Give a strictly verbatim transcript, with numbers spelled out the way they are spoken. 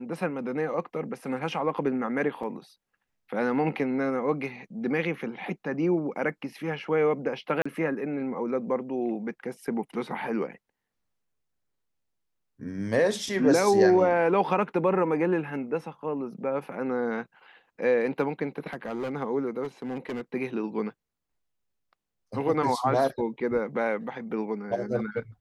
الهندسة المدنية أكتر، بس ملهاش علاقة بالمعماري خالص. فأنا ممكن إن أنا أوجه دماغي في الحتة دي وأركز فيها شوية وأبدأ أشتغل فيها، لأن المقاولات برضو بتكسب وفلوسها حلوة يعني. ماشي بس لو يعني. لو خرجت بره مجال الهندسة خالص بقى، فأنا آه، أنت ممكن تضحك على اللي أنا هقوله ده، بس ممكن أتجه للغنى. الغنى اشمعنى؟ وعزف وكده، ب- بحب الغنى يعني. أنا